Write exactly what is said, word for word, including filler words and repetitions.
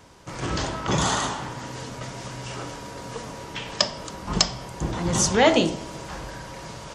And it's ready.